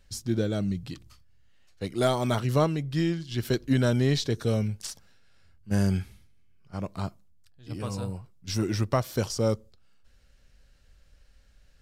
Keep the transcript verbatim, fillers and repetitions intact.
décidé d'aller à McGill. Fait que là, en arrivant à McGill, j'ai fait une année, j'étais comme, man, I don't, I, J'aime yo, pas ça. Je, je veux pas faire ça